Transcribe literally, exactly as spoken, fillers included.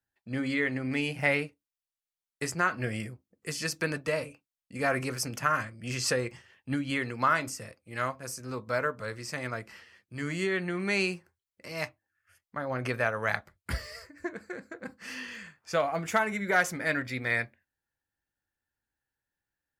New year, new me, hey, it's not new you. It's just been a day. You got to give it some time. You should say new year, new mindset, you know? That's a little better, but if you're saying like new year, new me, eh, might want to give that a wrap. So I'm trying to give you guys some energy, man.